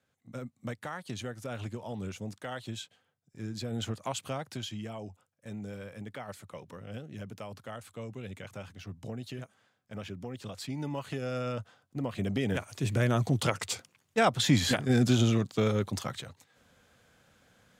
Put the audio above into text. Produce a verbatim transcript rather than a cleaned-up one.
Bij kaartjes werkt het eigenlijk heel anders. Want kaartjes uh, zijn een soort afspraak tussen jou en, uh, en de kaartverkoper. Hè? Jij betaalt de kaartverkoper en je krijgt eigenlijk een soort bonnetje. Ja. En als je het bonnetje laat zien, dan mag je, dan mag je naar binnen. Ja, het is bijna een contract. Ja, precies. Ja. Het is een soort uh, contract, ja.